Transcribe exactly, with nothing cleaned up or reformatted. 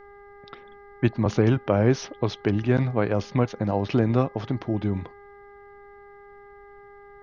Mit Marcel Buysse aus Belgien war erstmals ein Ausländer auf dem Podium.